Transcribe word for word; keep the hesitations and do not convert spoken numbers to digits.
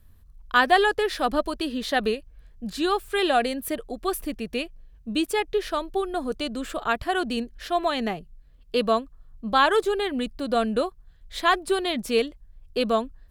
আদালতের সভাপতি হিসাবে জিওফ্রে লরেন্সের উপস্থিতিতে বিচারটি সম্পূর্ণ হতে দুশো আঠারো দিন সময় নেয় এবং বারো জনের মৃত্যুদণ্ড, সাত জনের জেল এবং